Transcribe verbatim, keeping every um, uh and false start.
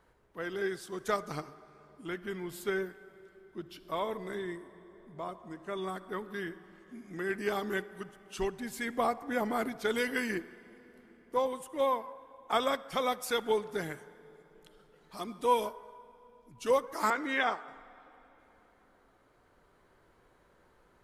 पहले ही सोचा था, लेकिन उससे कुछ और नई बात निकलना, क्योंकि मीडिया में कुछ छोटी सी बात भी हमारी चली गई तो उसको अलग थलग से बोलते हैं। हम तो जो कहानियां